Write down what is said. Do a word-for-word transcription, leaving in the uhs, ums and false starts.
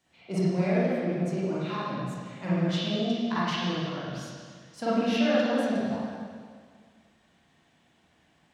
is where the frequency of what happens and where change actually occurs. So be sure to listen to that.